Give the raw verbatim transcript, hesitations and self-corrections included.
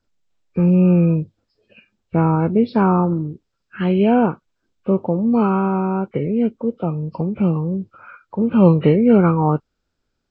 Ừ, rồi biết sao không? Hay á, tôi cũng ờ, kiểu như cuối tuần cũng thường cũng thường kiểu như là ngồi